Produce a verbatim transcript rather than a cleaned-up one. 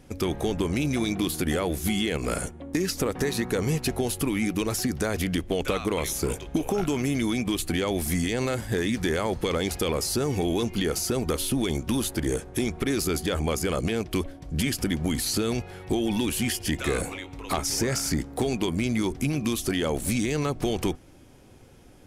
O Condomínio Industrial Viena, estrategicamente construído na cidade de Ponta Grossa. O Condomínio Industrial Viena é ideal para a instalação ou ampliação da sua indústria, empresas de armazenamento, distribuição ou logística. Acesse condomínio industrial viena ponto com.